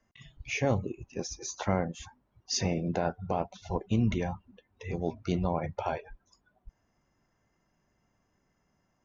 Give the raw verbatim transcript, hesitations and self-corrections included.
Surely it is strange, saying that but for India there would be no empire.